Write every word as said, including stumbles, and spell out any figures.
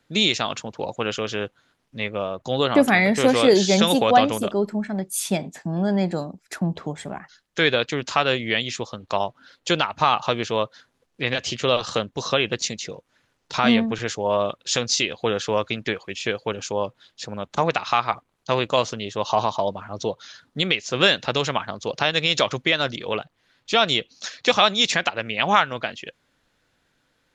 利益上的冲突，或者说是那个工作上的冲突，就反正说是人际关系沟通上的浅层的那种冲突是吧？对的，就是他的语言艺术很高，就哪怕好比说人家提出了很不合理的请求，他也不是说生气、嗯、或者说给你怼回去，或者说什么呢，他会打哈哈，他会告诉你说好好好我马上做，你每次问他都是马上做，他还能给你找出编的理由来，就让你就好像你一拳打在棉花那种感觉。